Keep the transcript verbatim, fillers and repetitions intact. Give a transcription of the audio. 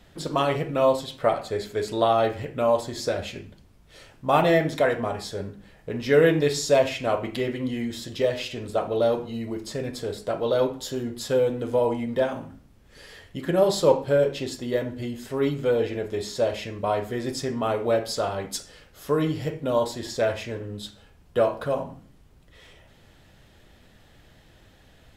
To my hypnosis practice for this live hypnosis session. My name is Gary Madison, and during this session I'll be giving you suggestions that will help you with tinnitus, that will help to turn the volume down. You can also purchase the M P three version of this session by visiting my website free hypnosis sessions dot com.